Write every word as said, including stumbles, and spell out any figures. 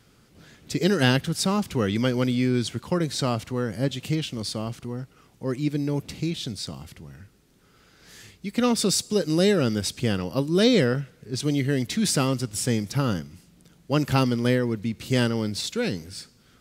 To interact with software, you might want to use recording software, educational software, or even notation software. You can also split and layer on this piano. A layer is when you're hearing two sounds at the same time. One common layer would be piano and strings.